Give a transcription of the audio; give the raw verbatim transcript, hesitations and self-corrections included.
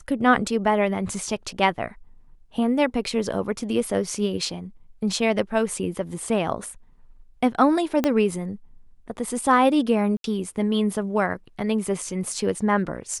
could not do better than to stick together, hand their pictures over to the association, and share the proceeds of the sales, if only for the reason that the society guarantees the means of work and existence to its members.